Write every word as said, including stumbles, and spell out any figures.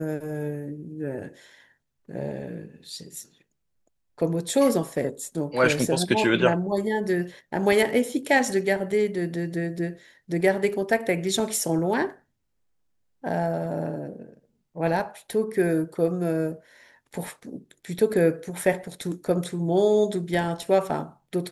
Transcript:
euh, euh, c'est- c'est comme autre chose en fait. Donc Ouais, je euh, c'est comprends ce que tu vraiment veux un dire. moyen de, un moyen efficace de garder, de, de, de, de, de garder contact avec des gens qui sont loin. Euh, voilà, plutôt que comme euh, pour, plutôt que pour faire pour tout, comme tout le monde ou bien, tu vois, enfin, d'autres